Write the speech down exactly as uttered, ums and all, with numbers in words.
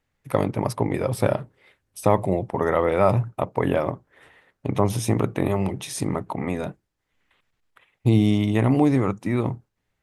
prácticamente más comida, o sea, estaba como por gravedad apoyado. Entonces siempre tenía muchísima comida y era muy divertido.